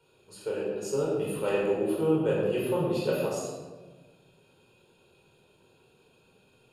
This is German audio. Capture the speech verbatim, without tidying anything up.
Verhältnisse wie freie Berufe werden hiervon nicht erfasst.